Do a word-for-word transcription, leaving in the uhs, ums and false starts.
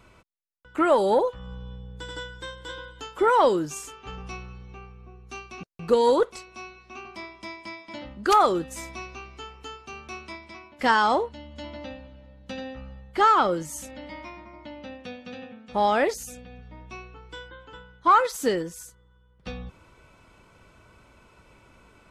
Crow, crows. Goat, goats. Cow, cows. Horse, horses.